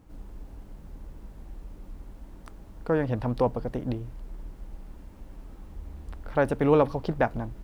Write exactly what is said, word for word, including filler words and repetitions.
ก็ยังเห็นทำตัวปกติดีใครจะไปรู้เราเขาคิดแบบนั้น